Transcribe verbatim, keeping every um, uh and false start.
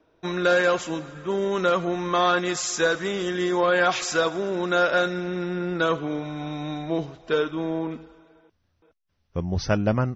لَيَصُدُّونَهُمْ عَنِ السَّبِيلِ وَيَحْسَبُونَ أَنَّهُمْ مُهْتَدُونَ. و مسلماً